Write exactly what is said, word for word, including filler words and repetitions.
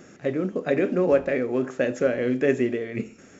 I don't know I don't know what time your work starts so I every time say that only